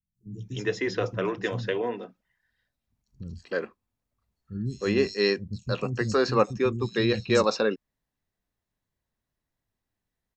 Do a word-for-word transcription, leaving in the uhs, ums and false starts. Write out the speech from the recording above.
indeciso hasta el último segundo. Claro. Oye, eh, al respecto de ese partido, ¿tú creías que iba a pasar el